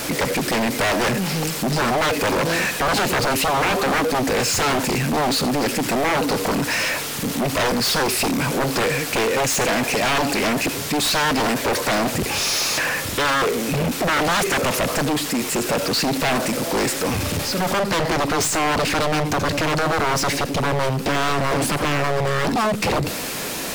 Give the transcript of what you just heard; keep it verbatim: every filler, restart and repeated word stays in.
che qui in Italia uh-huh. bisogna metterlo. E la gente è un film molto molto interessanti, io mi sono divertito molto con un paio di suoi film, oltre che essere anche altri, anche più seri e importanti. E, ma non è stata fatta giustizia, è stato simpatico questo. Sono contenta di questo riferimento perché era doveroso effettivamente, è stata una